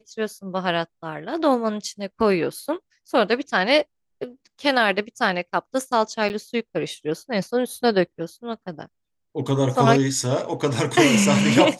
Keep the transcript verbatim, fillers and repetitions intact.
getiriyorsun baharatlarla. Dolmanın içine koyuyorsun. Sonra da bir tane e, kenarda bir tane kapta salçayla suyu karıştırıyorsun. En son üstüne döküyorsun o kadar. O kadar Sonra kolaysa, o kadar kolaysa hadi yap